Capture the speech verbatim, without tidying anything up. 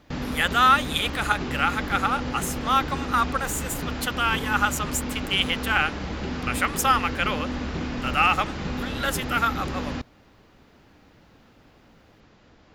यदा एकः ग्राहकः अस्माकम् आपणस्य स्वच्छतायाः संस्थितेः च प्रशंसाम् अकरोत् तदाहम् उल्लसितः अभवम्।